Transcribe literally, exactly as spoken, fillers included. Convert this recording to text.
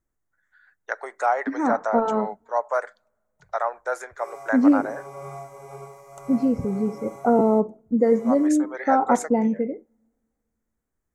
या कोई गाइड मिल हाँ, जाता आ, जो प्रॉपर अराउंड दस दिन का हम लोग प्लान बना रहे हैं। जी सर जी सर दस दिन का आप प्लान करें।